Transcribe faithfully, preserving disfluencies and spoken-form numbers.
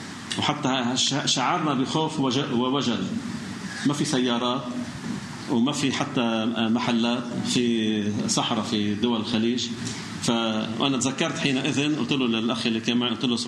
وحتى شعرنا بخوف ووجل، ما في سيارات وما في حتى محلات في صحراء في دول الخليج. فأنا تذكرت حينئذ قلت له للأخ اللي كان معي، قلت له